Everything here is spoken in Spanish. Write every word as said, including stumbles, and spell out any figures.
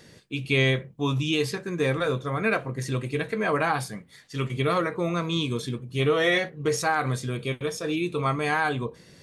y que pudiese atenderla de otra manera, porque si lo que quiero es que me abracen, si lo que quiero es hablar con un amigo, si lo que quiero es besarme, si lo que quiero es salir y tomarme algo,